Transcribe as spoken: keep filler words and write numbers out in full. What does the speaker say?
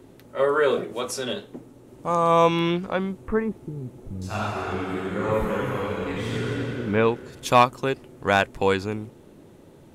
Oh really? What's in it? Um, I'm pretty sure. Milk, chocolate, rat poison.